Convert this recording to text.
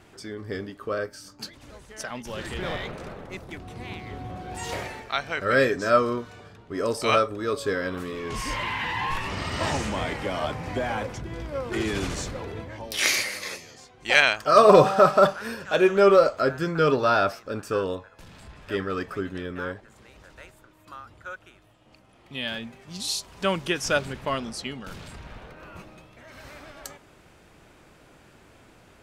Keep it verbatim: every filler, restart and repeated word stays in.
Soon, Handy Quacks. Sounds like it. If you can. I hope. All right, now we also uh. have wheelchair enemies. Oh my god, that is hilarious. Yeah. Oh, I didn't know to. I didn't know to laugh until game really clued me in there. Yeah, you just don't get Seth MacFarlane's humor.